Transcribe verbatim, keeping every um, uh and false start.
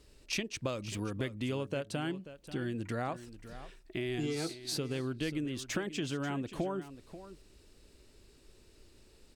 Chinch bugs were a big deal at that time during the drought. And yep. so they were digging these trenches around the corn